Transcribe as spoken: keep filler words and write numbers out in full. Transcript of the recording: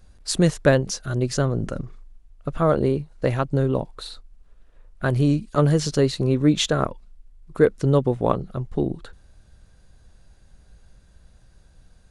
Smith bent and examined them. Apparently they had no locks, and he unhesitatingly reached out, gripped the knob of one and pulled.